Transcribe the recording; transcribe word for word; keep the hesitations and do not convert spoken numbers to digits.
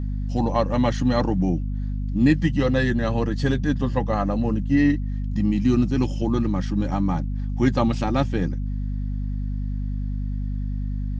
kgolo a mashome a robong nnete ke yona ene ya hore tšhelete e tlo hlokahala mono ke dimilione tse lekgolo le mashome a mane ho etsa mohlala fela